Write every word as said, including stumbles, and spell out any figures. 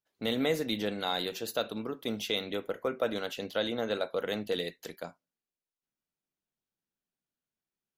Nel mese di gennaio c'è stato un brutto incendio per colpa di una centralina della corrente elettrica.